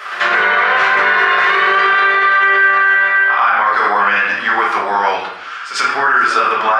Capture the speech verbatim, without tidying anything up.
I'm Marco Werman. You're with the world. Supporters of the Black